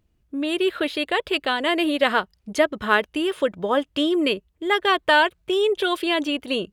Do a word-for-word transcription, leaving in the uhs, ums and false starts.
मेरी खुशी का ठिकाना नहीं रहा जब भारतीय फुटबॉल टीम ने लगातार तीन ट्राफियां जीत लीं।